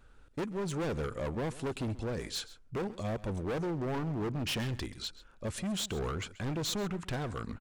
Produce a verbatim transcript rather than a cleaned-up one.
It was rather a rough-looking place, built up of weather-worn wooden shanties, a few stores, and a sort of tavern.